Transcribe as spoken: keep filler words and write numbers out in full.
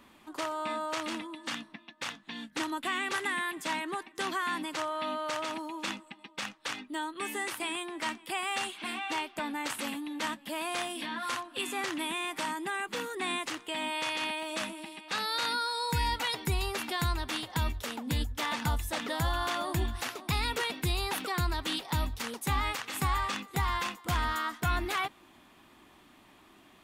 넘어갈 만한 잘못도 화내고 너 무슨 생각해? 날 떠날 생각해? 이제 내가 널 보내줄게. Oh, everything's gonna be okay. 네가 없어도 everything's gonna be okay. 잘